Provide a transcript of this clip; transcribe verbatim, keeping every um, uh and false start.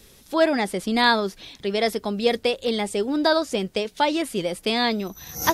fueron asesinados. Rivera se convierte en la segunda docente fallecida este año.